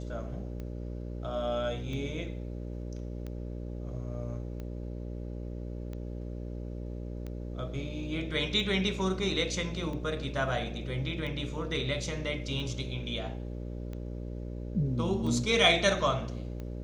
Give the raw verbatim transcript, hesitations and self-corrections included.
सोचता हूँ ये आ, अभी ये ट्वेंटी ट्वेंटी फोर के इलेक्शन के ऊपर किताब आई थी, twenty twenty four the election that changed India. तो उसके राइटर कौन थे?